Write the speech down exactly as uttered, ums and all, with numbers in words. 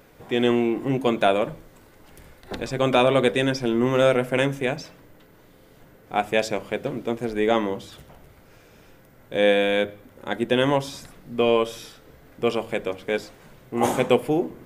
tiene un, un contador. Ese contador lo que tiene es el número de referencias hacia ese objeto. Entonces, digamos, eh, aquí tenemos dos, dos objetos, que es un objeto foo